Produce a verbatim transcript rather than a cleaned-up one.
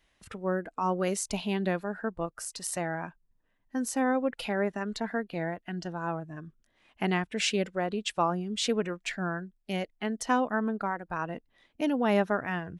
afterward always to hand over her books to Sarah, and Sarah would carry them to her garret and devour them. And after she had read each volume, she would return it and tell Ermengarde about it in a way of her own.